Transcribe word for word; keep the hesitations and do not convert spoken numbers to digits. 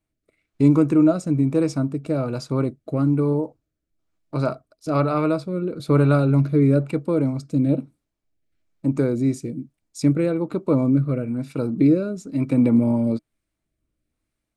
Y encontré una bastante interesante que habla sobre cuándo, o sea, ahora habla sobre, sobre la longevidad que podremos tener. Entonces dice, siempre hay algo que podemos mejorar en nuestras vidas. Entendemos